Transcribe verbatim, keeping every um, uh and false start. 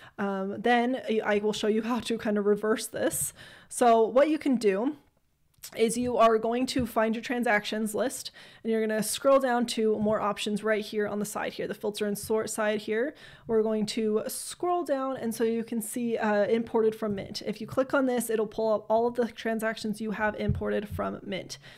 Um, then I will show you how to kind of reverse this. So what you can do is you are going to find your transactions list, and you're going to scroll down to more options right here on the side here, the filter and sort side here. We're going to scroll down, and so you can see uh, imported from Mint. If you click on this, it'll pull up all of the transactions you have imported from Mint.